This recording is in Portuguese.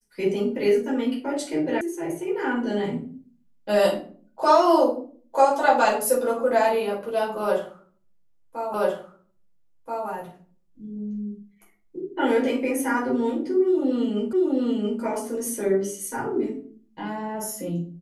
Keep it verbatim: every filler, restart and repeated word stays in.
Porque tem empresa também que pode quebrar e sai sem nada, né? É. Qual, qual trabalho que você procuraria por agora? Qual hora? Qual área? Hum. Então, eu tenho pensado muito em, em customer service, sabe? Ah, sim.